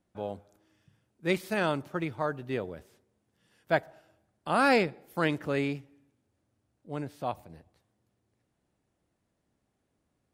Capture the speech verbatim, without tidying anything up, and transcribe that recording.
they sound pretty hard to deal with. In fact, I frankly want to soften it.